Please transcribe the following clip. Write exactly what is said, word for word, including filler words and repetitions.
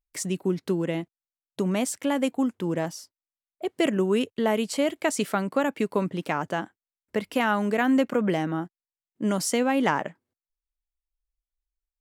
di culture, tu mezcla de culturas. E per lui la ricerca si fa ancora più complicata, perché ha un grande problema. No sé bailar.